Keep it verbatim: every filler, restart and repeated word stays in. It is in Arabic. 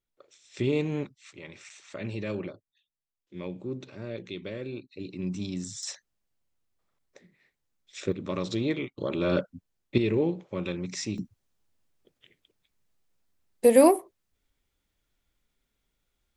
فين يعني في انهي دولة موجودة جبال الانديز؟ في البرازيل ولا بيرو ولا المكسيك؟ برو.